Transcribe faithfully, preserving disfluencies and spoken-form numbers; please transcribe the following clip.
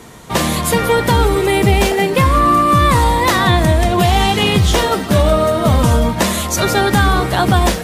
幸福都没被人要 Where did you go 手手祷告吧